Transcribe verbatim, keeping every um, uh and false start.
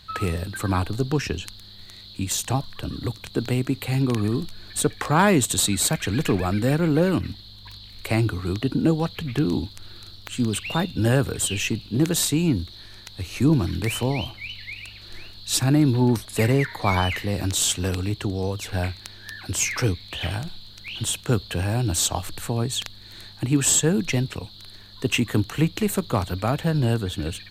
appeared from out of the bushes. He stopped and looked at the baby kangaroo, surprised to see such a little one there alone. Kangaroo didn't know what to do. She was quite nervous, as she'd never seen a human before. Sunny moved very quietly and slowly towards her and stroked her and spoke to her in a soft voice, and he was so gentle that she completely forgot about her nervousness